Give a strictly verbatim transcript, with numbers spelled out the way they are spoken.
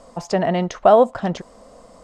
Boston and in twelve countries.